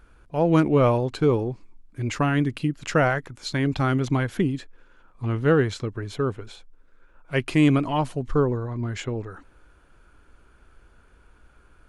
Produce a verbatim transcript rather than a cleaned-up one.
All went well till, in trying to keep the track at the same time as my feet on a very slippery surface, I came an awful perler on my shoulder.